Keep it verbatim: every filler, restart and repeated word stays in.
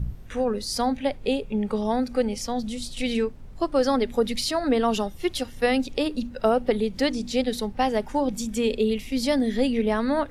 pour le sample et une grande connaissance du studio. Proposant des productions mélangeant future funk et hip-hop, les deux D J ne sont pas à court d'idées et ils fusionnent régulièrement